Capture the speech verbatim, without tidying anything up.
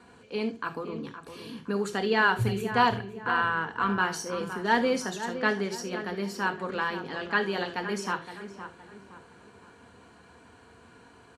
en A Coruña. Me gustaría felicitar a ambas eh, ciudades, a sus alcaldes y alcaldesa por la, al alcalde y a la alcaldesa